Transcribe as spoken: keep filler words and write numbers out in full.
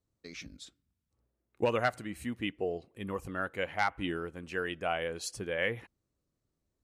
stations. Well, there have to be few people in North America happier than Jerry Dias today.